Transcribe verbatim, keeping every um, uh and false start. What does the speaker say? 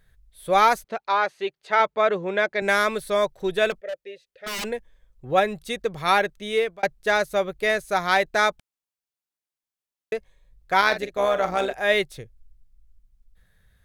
स्वास्थ्य आ शिक्षा पर हुनक नामसँ खुजल प्रतिष्ठान वञ्चित भारतीय बच्चासभकेँ सहायता प्रदान करैत काज कऽ रहल अछि।